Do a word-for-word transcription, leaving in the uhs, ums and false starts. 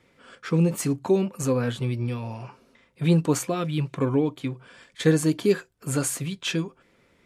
що вони цілком залежні від нього. Він послав їм пророків, через яких засвідчив,